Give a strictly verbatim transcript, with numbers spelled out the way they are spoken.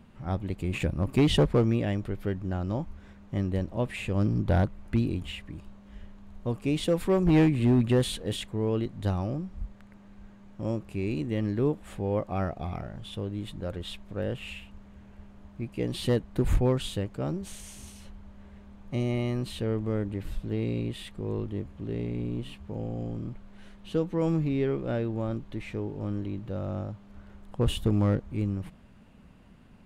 application. Okay, so for me, I'm preferred nano, and then option.php. Okay, so from here you just uh, scroll it down. Okay, then look for R R. So this is the refresh. You can set to four seconds, and server display, school display, phone. So from here I want to show only the customer info.